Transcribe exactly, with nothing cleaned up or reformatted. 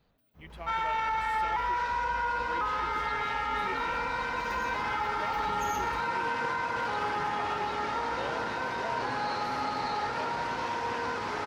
You talk about selfish, gracious giving.